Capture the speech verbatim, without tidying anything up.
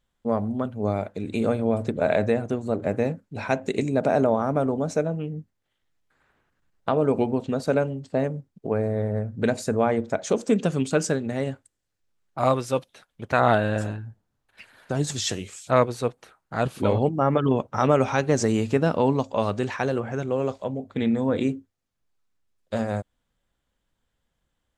هو عموما هو ال إيه آي هو هتبقى أداة، هتفضل أداة لحد إلا بقى لو عملوا مثلا، عملوا روبوت مثلا فاهم، وبنفس الوعي بتاع، شفت انت في مسلسل النهاية اه بالظبط بتاع اه. بتاع يوسف الشريف؟ آه، بالظبط عارفه لو اه. هم عملوا عملوا حاجة زي كده اقول لك اه، دي الحالة الوحيدة اللي اقول لك اه ممكن ان هو ايه، آه